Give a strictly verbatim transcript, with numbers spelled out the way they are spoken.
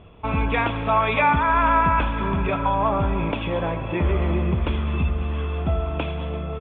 unga soya unga oy kerakdir.